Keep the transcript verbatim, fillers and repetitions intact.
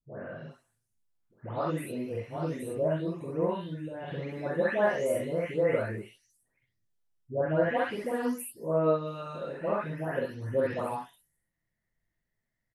محاضر المحاضر القدام دول كلهم من المدرسة اللي هي ابتدائي وإعدادي. لما دخلت ثانوي اتطورت النقلة بالنسبة لي طبعا.